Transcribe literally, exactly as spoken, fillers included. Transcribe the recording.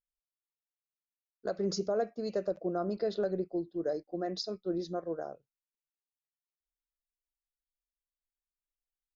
La principal activitat econòmica és l'agricultura i comença el turisme rural.